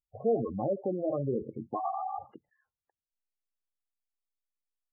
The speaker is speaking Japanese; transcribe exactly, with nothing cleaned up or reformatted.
本が真横に並んでるとき、バーって。